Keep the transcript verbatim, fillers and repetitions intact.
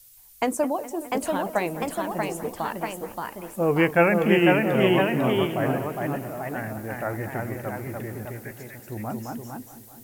And so what does the time frame and time frame look like? So we are currently in a pilot and we are targeting two months.